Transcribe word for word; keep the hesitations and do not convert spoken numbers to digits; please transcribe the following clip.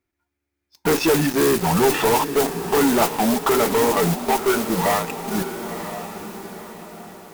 Spécialisé dans l'eau forte, Paul Lafont collabore à une centaine d'ouvrages.